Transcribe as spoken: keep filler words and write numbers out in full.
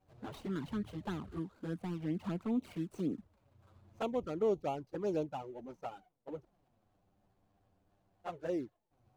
老师马上指导如何在人潮中取景。三不等路转，前面人挡，我们闪，我们这样可以。